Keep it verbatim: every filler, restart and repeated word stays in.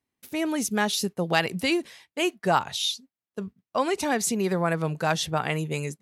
families meshed at the wedding. They they gush. The only time I've seen either one of them gush about anything is